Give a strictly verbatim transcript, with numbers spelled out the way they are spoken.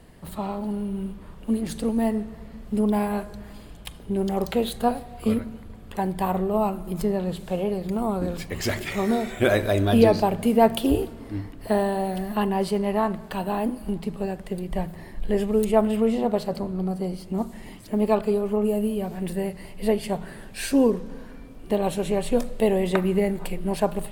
Fa un, un instrument d'una d'una orquestra i plantar-lo al mig de les pereres, no? Dels, exacte. La, la imatge I a partir d'aquí eh, anar generant cada any un tipus d'activitat. Les bruixes, amb les bruixes ha passat el mateix, no? Una mica el que jo us volia dir abans de... és això, surt de l'associació, però és evident que no s'ha